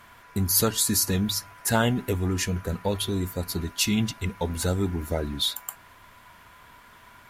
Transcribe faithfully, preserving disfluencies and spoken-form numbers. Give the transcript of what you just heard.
In such systems, time evolution can also refer to the change in observable values.